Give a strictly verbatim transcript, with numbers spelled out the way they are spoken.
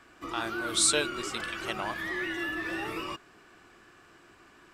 I most certainly think you cannot.